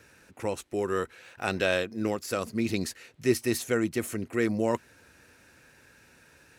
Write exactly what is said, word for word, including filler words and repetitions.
cross-border and uh, north-south meetings, this this very different Graham Walker